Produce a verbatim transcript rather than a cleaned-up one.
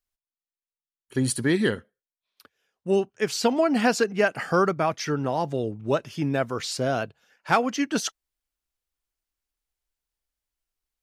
Pleased to be here. Well, if someone hasn't yet heard about your novel, What He Never Said, how would you describe